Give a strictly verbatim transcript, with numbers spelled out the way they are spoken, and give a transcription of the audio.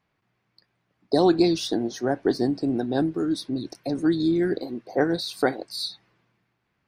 Delegations representing the members meet every year in Paris, France.